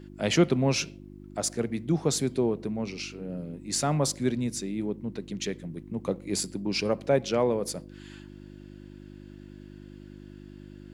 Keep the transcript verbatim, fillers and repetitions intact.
А еще ты можешь оскорбить Духа Святого, ты можешь э, и сам оскверниться, и вот ну, таким человеком быть. Ну, как если ты будешь роптать, жаловаться.